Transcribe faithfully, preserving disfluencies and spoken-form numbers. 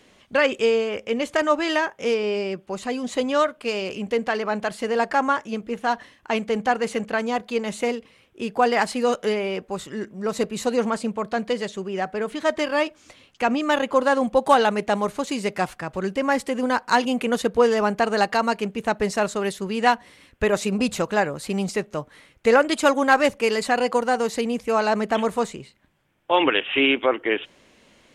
Ray, eh, en esta novela eh, pues hay un señor que intenta levantarse de la cama y empieza a intentar desentrañar quién es él y cuáles han sido eh, pues, los episodios más importantes de su vida. Pero fíjate, Ray, que a mí me ha recordado un poco a la Metamorfosis de Kafka, por el tema este de una alguien que no se puede levantar de la cama, que empieza a pensar sobre su vida, pero sin bicho, claro, sin insecto. ¿Te lo han dicho alguna vez que les ha recordado ese inicio a la Metamorfosis? Hombre, sí, porque